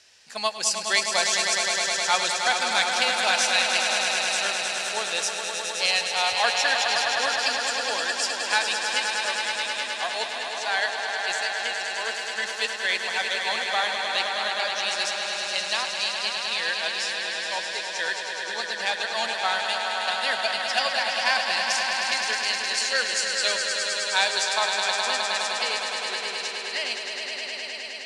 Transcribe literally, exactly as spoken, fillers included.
Come up with some great questions. I was prepping my kids last night service before this, and uh, our church is working towards having kids programming. Our ultimate desire is that kids fourth through fifth grade will have their own environment where they can learn about Jesus and not be in here. Uh, this is called Big Church. We want them to have their own environment down there. But until that happens, kids are in this service. And so I was talking to my twins and I said, hey,